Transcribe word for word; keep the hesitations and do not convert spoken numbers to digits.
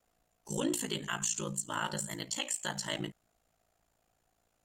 Grund für den Absturz war, dass eine Textdatei mit